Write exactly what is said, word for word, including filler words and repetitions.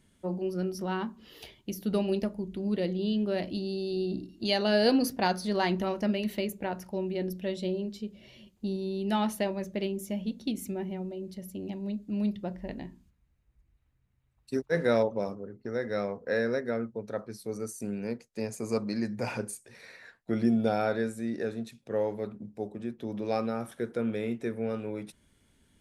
alguns anos lá, estudou muito a cultura, a língua, e, e ela ama os pratos de lá, então ela também fez pratos colombianos pra gente, e, nossa, é uma experiência riquíssima, realmente, assim, é muito, muito bacana. Que legal, Bárbara, que legal. É legal encontrar pessoas assim, né, que têm essas habilidades culinárias e a gente prova um pouco de tudo. Lá na África também teve uma noite